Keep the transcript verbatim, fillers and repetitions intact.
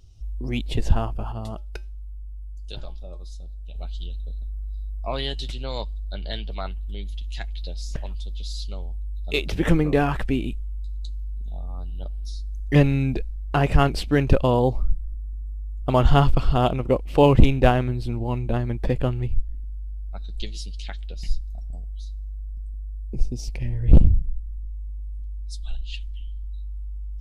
reaches half a heart. Did it on purpose to get back here quicker. Oh yeah, did you know an Enderman moved a cactus onto just snow? It's becoming dark, B. Oh, nuts. And I can't sprint at all. I'm on half a heart and I've got fourteen diamonds and one diamond pick on me. I could give you some cactus. That helps. This is scary. That's what it should be.